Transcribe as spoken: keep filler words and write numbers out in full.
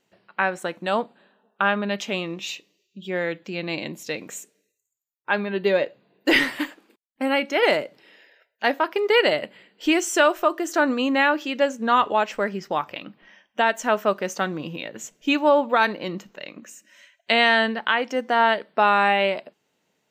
I was like, nope, I'm going to change your D N A instincts. I'm going to do it. And I did it. I fucking did it. He is so focused on me now, he does not watch where he's walking. That's how focused on me he is. He will run into things. And I did that by